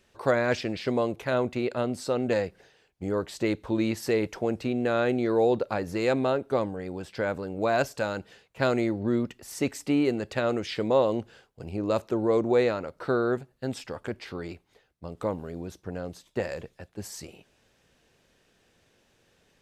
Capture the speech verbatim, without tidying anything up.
Crash in Chemung County on Sunday. New York State Police say twenty-nine-year-old Isaiah Montgomery was traveling west on County Route sixty in the town of Chemung when he left the roadway on a curve and struck a tree. Montgomery was pronounced dead at the scene.